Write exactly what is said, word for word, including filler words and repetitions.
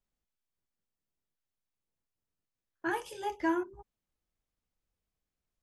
Ai, que legal.